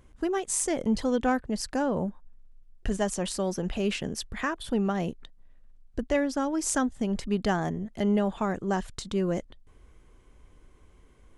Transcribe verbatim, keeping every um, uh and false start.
We might sit until the darkness go, possess our souls in patience, perhaps we might, but there is always something to be done and no heart left to do it.